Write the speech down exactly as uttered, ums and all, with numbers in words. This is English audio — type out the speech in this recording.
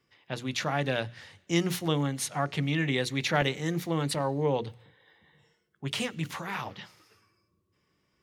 as we try to influence our community, as we try to influence our world, we can't be proud.